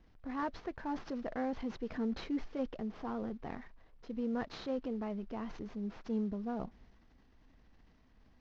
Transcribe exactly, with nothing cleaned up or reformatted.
Perhaps the crust of the earth has become too thick and solid there to be much shaken by the gases and steam below.